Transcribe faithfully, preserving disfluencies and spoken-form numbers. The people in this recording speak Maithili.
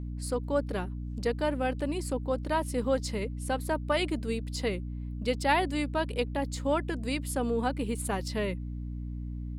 सोकोत्रा, जकर वर्तनी सोकोत्रा सेहो छै, सबसँ पैघ द्वीप छै, जे चारि द्वीपक एकटा छोट द्वीप समूहक हिस्सा छै।